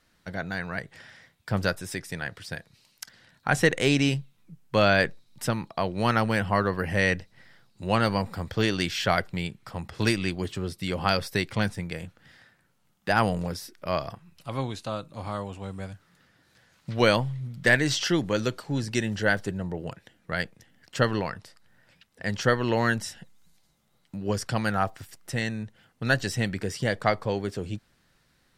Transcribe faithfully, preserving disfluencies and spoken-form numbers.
I got nine right. Comes out to sixty-nine percent. I said eighty, but some uh, one I went hard overhead. One of them completely shocked me completely, which was the Ohio State Clemson game. That one was... Uh, I've always thought Ohio was way better. Well, that is true, but look who's getting drafted number one, right? Trevor Lawrence. And Trevor Lawrence was coming off of ten... Well, not just him, because he had caught COVID, so he